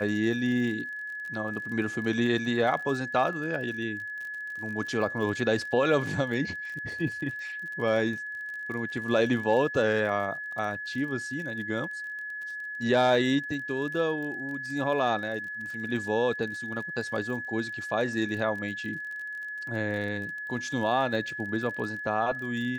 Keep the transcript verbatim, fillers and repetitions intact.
Aí ele, no, no primeiro filme, ele, ele é aposentado, né? Aí ele, por um motivo lá, que eu não vou te dar spoiler, obviamente, mas por um motivo lá ele volta é, a, a ativo, assim, né, digamos. E aí tem todo o, o desenrolar, né? Aí no filme ele volta, aí no segundo acontece mais uma coisa que faz ele realmente é, continuar, né? Tipo, mesmo aposentado e